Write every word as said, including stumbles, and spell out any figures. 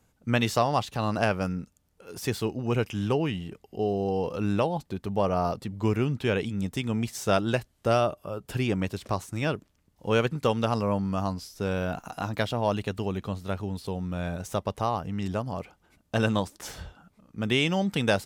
Men i samma match kan han även se så oerhört loj och lat ut och bara typ gå runt och göra ingenting och missa lätta tre meters passningar. Och jag vet inte om det handlar om hans... Eh, han kanske har lika dålig koncentration som eh, Zapata i Milan har. Eller något. Men det är någonting där